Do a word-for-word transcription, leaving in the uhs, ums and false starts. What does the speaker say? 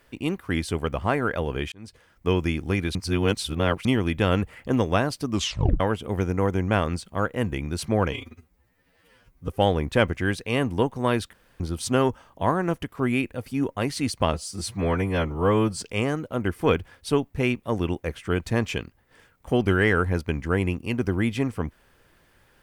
increase over the higher elevations, though the latest incidents are nearly done, and the last of the showers over the northern mountains are ending this morning. The falling temperatures and localized of snow are enough to create a few icy spots this morning on roads and underfoot, so pay a little extra attention. Colder air has been draining into the region from